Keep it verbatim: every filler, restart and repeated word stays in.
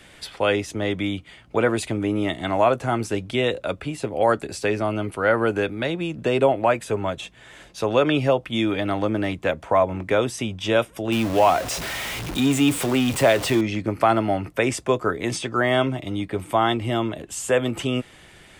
place, maybe whatever's convenient, and a lot of times they get a piece of art that stays on them forever that maybe they don't like so much. So let me help you and eliminate that problem. Go see Jeff Flea Watts, Easy Flea Tattoos. You can find him on Facebook or Instagram, and you can find him at seventeen